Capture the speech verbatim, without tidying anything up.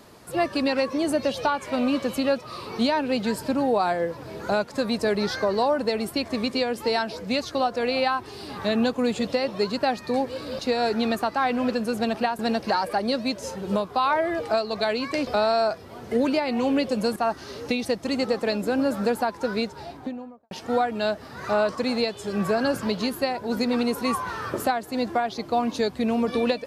Kemi rreth njëzet e shtatë fëmijë të cilët janë regjistruar këtë vit të ri shkollor dhe risi këtij viti është se janë dhjetë shkolla të reja në kryeqytet dhe gjithashtu që një mesatar i numrit të nxënësve në klasëve në klasa. Një vit më parë llogaritej ulja e numrit të nxënësve të ishte tridhjetë e tre nxënës, ndërsa këtë vit ky numër ka shkuar në tridhjetë nxënës, megjithëse udhëzimi i Ministrisë së Arsimit parashikon që ky numër të ulet